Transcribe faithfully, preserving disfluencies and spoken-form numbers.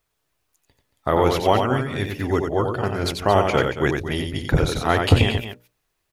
I was wondering if you would work on this project with me because I can't.